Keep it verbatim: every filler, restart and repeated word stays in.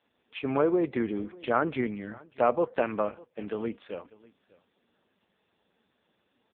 Chimwewe Dudu, John Junior, Thabo Themba, and Dalitso.